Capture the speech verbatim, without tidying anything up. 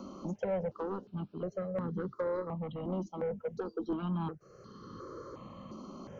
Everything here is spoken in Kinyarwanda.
n'ikibazo kuba nta kurya cyangwa mu gihe kuba bahuriye n'ibisambo bikaba byakugirira nabi